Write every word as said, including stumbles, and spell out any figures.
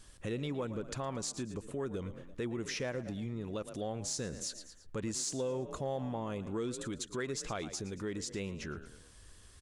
Had anyone but Thomas stood before them, they would have shattered the union left long since. But his slow, calm mind rose to its greatest heights in the greatest danger.